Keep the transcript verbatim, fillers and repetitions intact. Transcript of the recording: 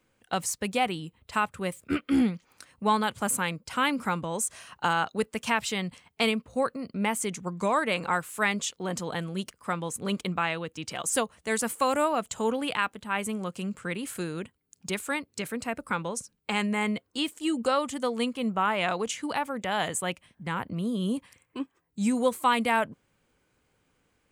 of spaghetti topped with walnut plus sign thyme crumbles uh, with the caption, an important message regarding our French lentil and leek crumbles, link in bio with details. So there's a photo of totally appetizing looking pretty food, different, different type of crumbles. And then if you go to the link in bio, which whoever does, like not me, you will find out